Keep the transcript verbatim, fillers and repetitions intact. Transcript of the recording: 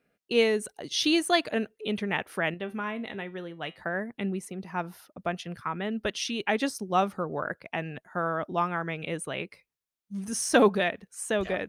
is she's like an internet friend of mine, and I really like her, and we seem to have a bunch in common, but she I just love her work, and her long arming is, like, v so good, so Yeah. good.